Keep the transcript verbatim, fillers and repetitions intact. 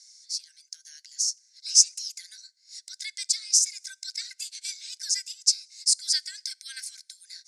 si lamentò Douglas. L'hai sentita, no? Potrebbe già essere troppo tardi e lei cosa dice? Scusa tanto e buona fortuna.